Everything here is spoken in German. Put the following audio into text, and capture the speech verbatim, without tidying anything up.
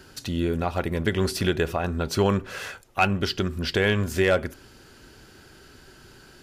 die nachhaltigen Entwicklungsziele der Vereinten Nationen an bestimmten Stellen sehr